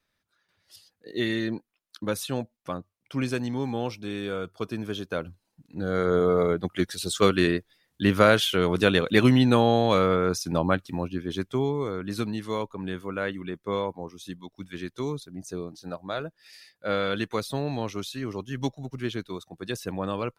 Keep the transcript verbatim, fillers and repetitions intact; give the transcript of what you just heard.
Et bah, si on, enfin, tous les animaux mangent des euh, protéines végétales. Euh, donc les, que ce soit les, les vaches, on va dire les, les ruminants, euh, c'est normal qu'ils mangent des végétaux. Euh, les omnivores comme les volailles ou les porcs mangent aussi beaucoup de végétaux, c'est, c'est, c'est normal. Euh, les poissons mangent aussi aujourd'hui beaucoup beaucoup de végétaux. Ce qu'on peut dire, c'est moins normal